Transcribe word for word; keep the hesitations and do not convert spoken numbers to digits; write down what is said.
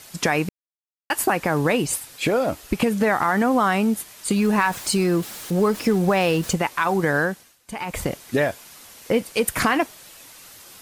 driving, that's like a race. Sure. Because there are no lines, so you have to work your way to the outer to exit. Yeah. It's it's kind of